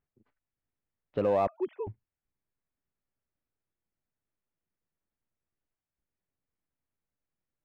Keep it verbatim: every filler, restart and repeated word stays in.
चलो आप पूछो।